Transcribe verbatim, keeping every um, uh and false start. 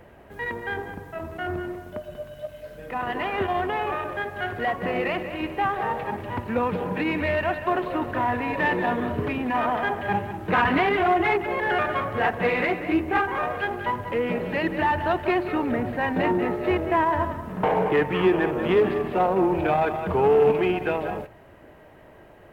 Canelones, la Teresita, los primeros por su calidad tan fina. Canelones, la Teresita, es el plato que su mesa necesita. Que bien empieza una comida.